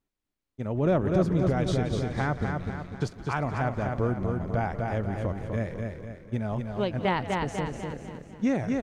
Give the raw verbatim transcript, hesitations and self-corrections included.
You know, whatever. It doesn't mean bad shit doesn't happen. Just, just I don't have that burden on my back every fucking day. You know, like that specific. Yeah.